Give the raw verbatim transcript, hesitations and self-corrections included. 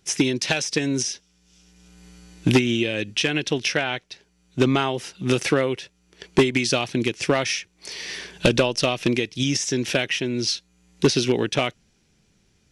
It's the intestines, the uh, genital tract, the mouth, the throat. Babies often get thrush. Adults often get yeast infections. This is what we're talking